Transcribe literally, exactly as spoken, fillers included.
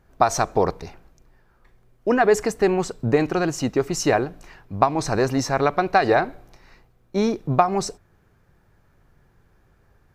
Pasaporte. Una vez que estemos dentro del sitio oficial, vamos a deslizar la pantalla y vamos